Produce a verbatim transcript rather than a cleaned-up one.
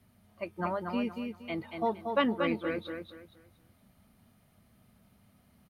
technologies, and hold fundraisers